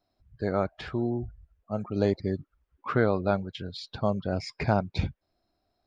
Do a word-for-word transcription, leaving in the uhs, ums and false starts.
There are two unrelated Creole languages termed as Cant.